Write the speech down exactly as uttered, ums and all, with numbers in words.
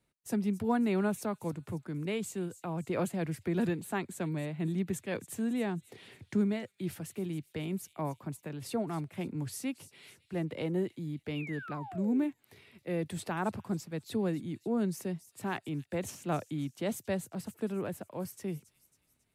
Som din bror nævner, så går du på gymnasiet, og det er også her, du spiller den sang, som uh, han lige beskrev tidligere. Du er med i forskellige bands og konstellationer omkring musik, blandt andet i bandet Blau Blume. Uh, du starter på konservatoriet i Odense, tager en bachelor i jazzbass, og så flytter du altså også til